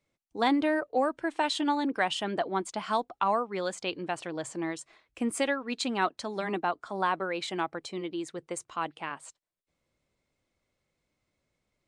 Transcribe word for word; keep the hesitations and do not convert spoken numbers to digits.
Lender or professional in Gresham that wants to help our real estate investor listeners, consider reaching out to learn about collaboration opportunities with this podcast.